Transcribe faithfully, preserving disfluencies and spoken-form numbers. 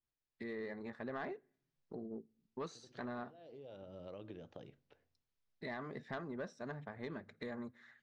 إيه يعني ايه خليه معايا؟ انت وبص بتشجع انا، لها ايه يا راجل يا طيب؟ يا عم افهمني بس انا هفهمك يعني.